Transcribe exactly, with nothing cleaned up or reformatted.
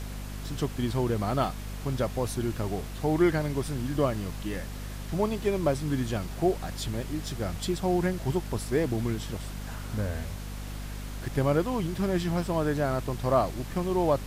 친척들이 서울에 많아 혼자 버스를 타고 서울을 가는 것은 일도 아니었기에 부모님께는 말씀드리지 않고 아침에 일찌감치 서울행 고속버스에 몸을 실었습니다. 네. 그때만 해도 인터넷이 활성화되지 않았던 터라 우편으로 왔던